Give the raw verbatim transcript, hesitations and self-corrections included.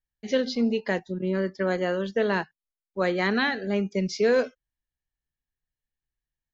Segons el sindicat Unió de Treballadors de la Guaiana, la intenció